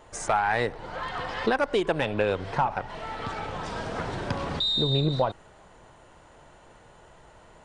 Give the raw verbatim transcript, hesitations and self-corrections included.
ซ้ายแล้วก็ตีตำแหน่งเดิมครับลูกนี้บอล